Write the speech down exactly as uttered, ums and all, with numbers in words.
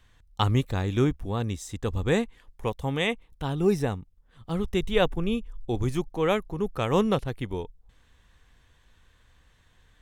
আমি কাইলৈ পুৱা নিশ্চিতভাৱে প্ৰথমে তালৈ যাম আৰু তেতিয়া আপুনি অভিযোগ কৰাৰ কোনো কাৰণ নাথাকিব